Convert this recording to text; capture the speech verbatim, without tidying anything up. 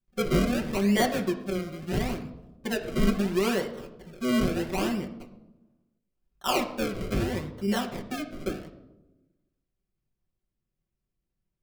The beautiful never became warm, but even words to whom the violent. Also, the words do not speak to